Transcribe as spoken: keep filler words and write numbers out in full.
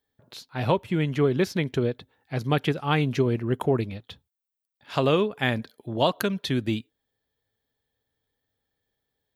I hope you enjoy listening to it as much as I enjoyed recording it. Hello and welcome to the